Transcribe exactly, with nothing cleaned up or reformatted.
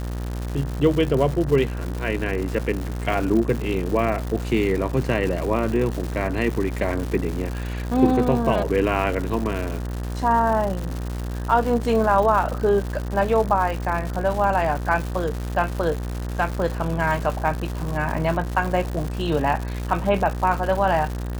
ยกเว้นแต่ว่าผู้บริหารภายในจะเป็นการรู้กันเองว่าโอเคเราเข้าใจแหละว่าเรื่องของการให้บริการมันเป็นอย่างเงี้ยคุณก็ต้องต่อเวลากันเข้ามาใช่เอาจริงๆแล้วอ่ะคือนโยบายการเขาเรียกว่าอะไรอ่ะการเปิดการเปิดการเปิดทำงานกับการปิดทำงานอันนี้มันตั้งได้คงที่อยู่แล้วทำให้แบบว่าเขาเรียกว่าอะไรอ่ะ